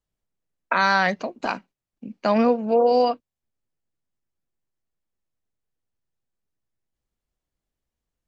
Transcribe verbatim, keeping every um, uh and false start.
Ah, então tá. Então eu vou.